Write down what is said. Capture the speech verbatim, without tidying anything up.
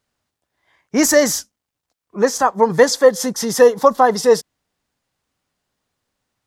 He says, let's start from verse forty-six. He say, forty-five, he says,